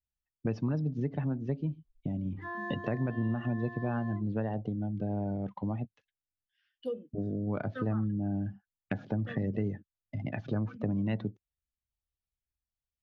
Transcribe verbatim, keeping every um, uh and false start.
بس بمناسبة ذكر أحمد زكي، يعني أنت أجمد من أحمد زكي بقى. أنا بالنسبة لي عادل إمام ده رقم واحد. طب طبعا. وأفلام أفلام طبعا. خيالية، يعني أفلامه في الثمانينات